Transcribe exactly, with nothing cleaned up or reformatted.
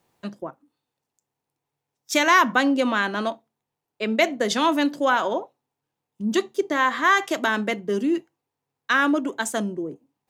vingt-trois cela bange ma nano e bedda Jean vingt-trois o jokkita ha keɓa bedda rue Amadou Assane Ndoye